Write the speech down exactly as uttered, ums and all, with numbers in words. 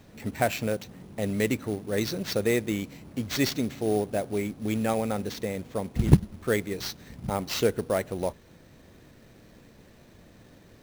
compassionate and medical reasons. So they're the existing four that we, we know and understand from previous um, circuit breaker lock.